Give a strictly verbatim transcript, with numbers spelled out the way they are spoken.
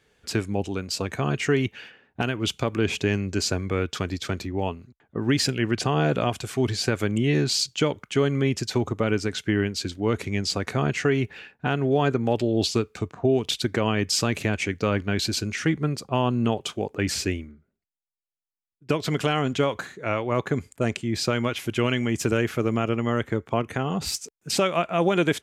Model in Psychiatry, and it was published in December twenty twenty-one. Recently retired after forty-seven years, Jock joined me to talk about his experiences working in psychiatry and why the models that purport to guide psychiatric diagnosis and treatment are not what they seem. Doctor McLaren, Jock, uh, welcome. Thank you so much for joining me today for the Mad in America podcast. So I, I wondered if